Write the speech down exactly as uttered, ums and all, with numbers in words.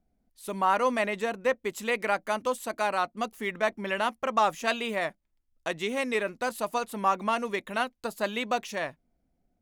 ਸਮਾਰੋਹ ਮੈਨੇਜਰ ਦੇ ਪਿਛਲੇ ਗ੍ਰਾਹਕਾਂ ਤੋਂ ਸਕਾਰਾਤਮਕ ਫੀਡਬੈਕ ਮਿਲਣਾ ਪ੍ਰਭਾਵਸ਼ਾਲੀ ਹੈ। ਅਜਿਹੇ ਨਿਰੰਤਰ ਸਫ਼ਲ ਸਮਾਗਮਾਂ ਨੂੰ ਵੇਖਣਾ ਤਸੱਲੀਬਖਸ਼ ਹੈ।